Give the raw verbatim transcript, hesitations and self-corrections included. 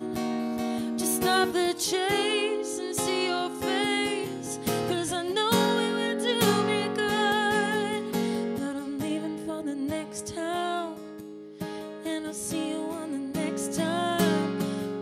to stop the chase and see your face, 'cause I know it will do me good. But I'm leaving for the next town, and I'll see you on the next time.